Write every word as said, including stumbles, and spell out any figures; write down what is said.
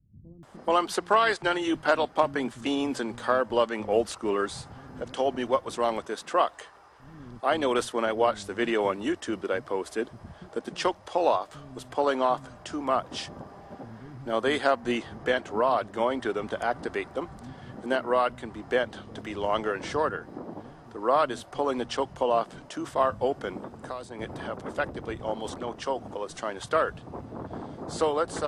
Well, I'm surprised none of you pedal-pumping fiends and carb-loving old-schoolers have told me what was wrong with this truck. I noticed when I watched the video on YouTube that I posted that the choke pull-off was pulling off too much. Now they have the bent rod going to them to activate them, and that rod can be bent to be longer and shorter. The rod is pulling the choke pull-off too far open, causing it to have effectively almost no choke while it's trying to start. So let's uh,